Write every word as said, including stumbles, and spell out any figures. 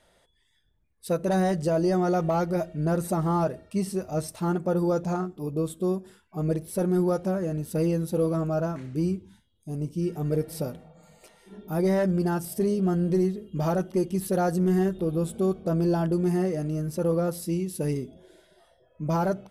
सत्रह है जालियांवाला बाग नरसंहार किस स्थान पर हुआ था? तो दोस्तों अमृतसर में हुआ था, यानी सही आंसर होगा हमारा बी यानी कि अमृतसर। आगे है मीनाक्षी मंदिर भारत के किस राज्य में है? तो दोस्तों तमिलनाडु में है, यानी आंसर होगा सी सही। भारत